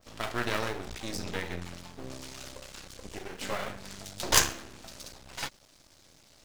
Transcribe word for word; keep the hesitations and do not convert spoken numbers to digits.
Pepper deli with peas and bacon. Give it a try.